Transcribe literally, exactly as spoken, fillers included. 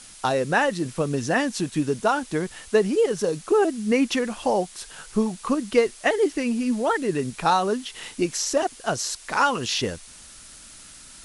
I imagine from his answer to the doctor that he is a good-natured hulks who could get anything he wanted in college except a scholarship.